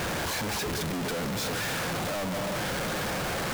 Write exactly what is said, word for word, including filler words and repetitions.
six feet times. Um,